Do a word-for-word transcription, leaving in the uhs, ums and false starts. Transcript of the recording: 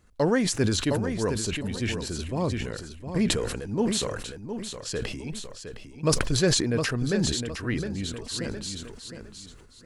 A race that has given the world such musicians as Wagner, Beethoven, and Mozart, said he, must possess in a tremendous degree the musical sense.